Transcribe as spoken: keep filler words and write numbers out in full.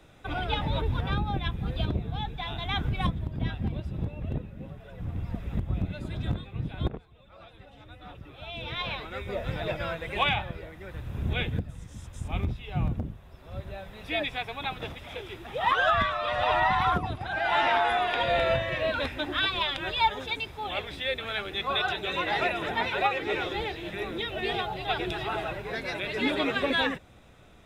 Oya. Wewe. Warushia hao. Chini sasa mbona mtafikisha chini? Haya, nyie rusheni kule. Warushieni wale wenye tunachenga.